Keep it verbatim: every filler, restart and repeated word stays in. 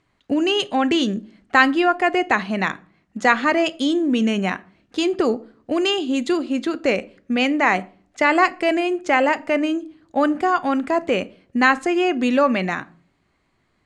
ᱩᱱᱤ ᱚᱸᱰᱮᱧ ᱛᱟᱺᱜᱤᱣᱟᱠᱟᱫᱮ ᱛᱟᱦᱮᱱᱟ ᱡᱟᱦᱟᱸᱨᱮ ᱤᱧ ᱢᱤᱱᱟᱹᱧᱟ, ᱠᱤᱱᱛᱩ ᱩᱱᱤ ᱦᱤᱡᱩᱜ ᱦᱤᱡᱩᱜ ᱛᱮ ᱢᱮᱱᱫᱟᱭ ᱪᱟᱞᱟᱜ ᱠᱟᱹᱱᱟᱹᱧ ᱪᱟᱞᱟᱜ ᱠᱟᱹᱱᱟᱹᱧ ᱚᱱᱠᱟ ᱚᱱᱠᱟ ᱛᱮ ᱱᱟᱥᱮᱭᱮ ᱵᱤᱞᱚᱢ ᱮᱱᱟ᱾